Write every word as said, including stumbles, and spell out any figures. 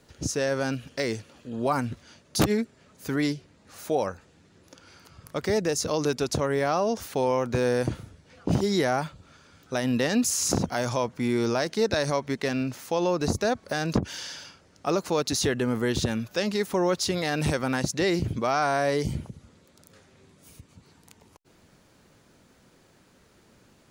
seven, eight. One, two, three, four. Okay, that's all the tutorial for the Hia line dance. I hope you like it. I hope you can follow the step, and I look forward to share demo version. Thank you for watching and have a nice day. Bye.